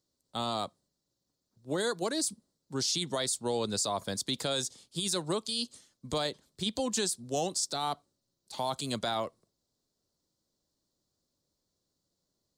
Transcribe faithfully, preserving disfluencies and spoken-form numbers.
Uh, where what is Rashid Rice's role in this offense? Because he's a rookie, but people just won't stop talking about